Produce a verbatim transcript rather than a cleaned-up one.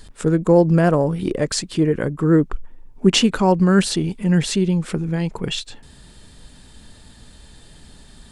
For the gold medal, he executed a group, which he called Mercy, interceding for the vanquished.